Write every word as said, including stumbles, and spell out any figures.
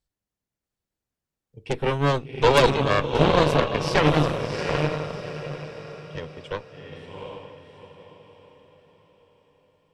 오케이, 그러면 너가 이제 막 응원해서 시작을 하자. 오케이, 오케이, 좋아.